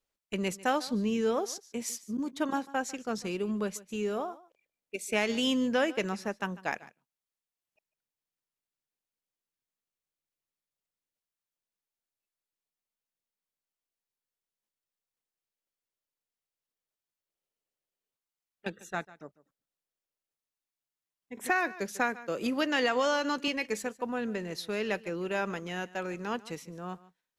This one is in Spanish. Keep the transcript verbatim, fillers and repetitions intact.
En Estados Unidos es mucho más fácil conseguir un vestido que sea lindo y que no sea tan caro. Exacto. Exacto, exacto. Y bueno, la boda no tiene que ser como en Venezuela, que dura mañana, tarde y noche, sino